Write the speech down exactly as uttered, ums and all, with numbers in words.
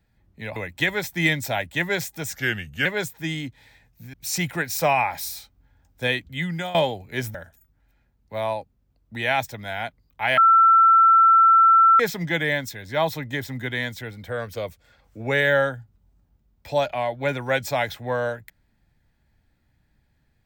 You know, give us the insight, give us the skinny, give us the, the secret sauce that you know is there. Well, we asked him that. I gave some good answers. He also gave some good answers in terms of where play, uh, where the Red Sox were.